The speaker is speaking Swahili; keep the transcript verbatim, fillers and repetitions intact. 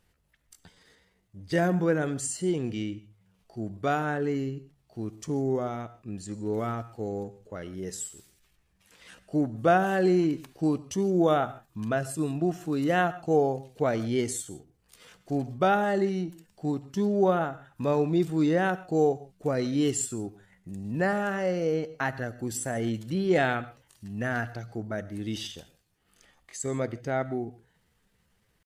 Jambo la msingi, kubali kutua mzigo wako kwa Yesu. Kubali kutua masumbufu yako kwa Yesu. Kubali kutua maumivu yako kwa Yesu, naye atakusaidia na atakubadilisha. Ukisoma kitabu